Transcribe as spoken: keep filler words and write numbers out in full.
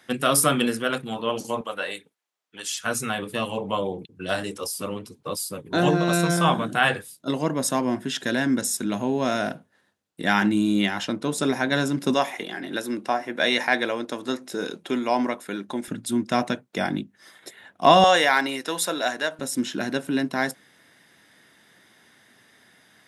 انت اصلا بالنسبه لك موضوع الغربه ده ايه؟ مش حاسس ان هيبقى فيها غربه والاهل يتاثروا وانت تتاثر؟ الغربه اصلا صعبه انت آه عارف. الغربة صعبة مفيش كلام، بس اللي هو يعني عشان توصل لحاجة لازم تضحي، يعني لازم تضحي بأي حاجة. لو انت فضلت طول عمرك في الكومفورت زون بتاعتك يعني اه يعني توصل لأهداف، بس مش الأهداف اللي انت عايز